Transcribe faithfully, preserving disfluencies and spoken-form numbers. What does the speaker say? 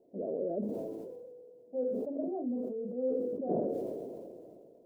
Is that weird? Wait, somebody on the Bluebird said